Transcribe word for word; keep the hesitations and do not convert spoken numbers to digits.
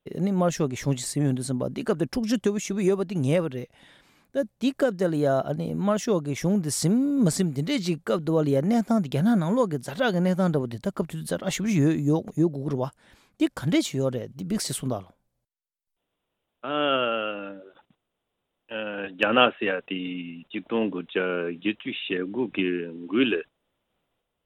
ni marsho ki shongchi simyon de samba di kapde tukju tobu shibu yobati ngebre da di kapde ya ani marsho ki shong de sim masim de ji kapde wali ya ne thang de gana nang lo ge zara ge ne thang de de da kapde zara shibu yo yo yo gugur ba di khande chi yore di big se sunda lo ah eh jana se ya di jitong go ja yitu she gu ge ngule